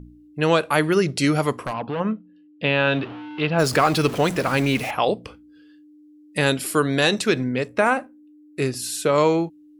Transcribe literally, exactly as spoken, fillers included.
you know what, I really do have a problem, and it has gotten to the point that I need help. And for men to admit that is so